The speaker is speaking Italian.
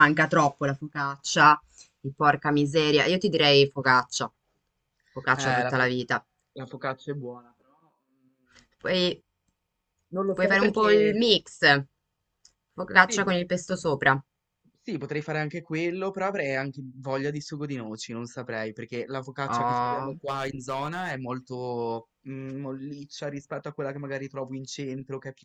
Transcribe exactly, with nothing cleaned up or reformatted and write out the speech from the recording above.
manca troppo la focaccia, di porca miseria. Io ti direi focaccia, focaccia Eh, la, tutta la fo- vita. la focaccia è buona, però mm, Puoi, non lo puoi so fare un po' il perché mix, sì, focaccia con po- il pesto sopra. sì, potrei fare anche quello, però avrei anche voglia di sugo di noci, non saprei, perché la focaccia che troviamo Oh, qua in zona è molto mm, molliccia rispetto a quella che magari trovo in centro, che è più